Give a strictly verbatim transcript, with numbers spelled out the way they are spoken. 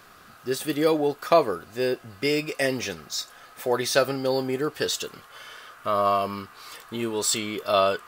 This video will cover the big engines, forty-seven millimeter piston. Um, you will see uh,